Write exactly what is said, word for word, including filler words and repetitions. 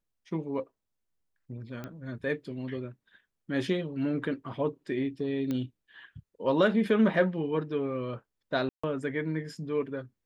شوفوا بقى. مش ع- انا تعبت من الموضوع ده. ماشي، وممكن احط ايه تاني؟ والله في فيلم بحبه برضو، بتاع اللي هو ذا جاد نيكست دور ده.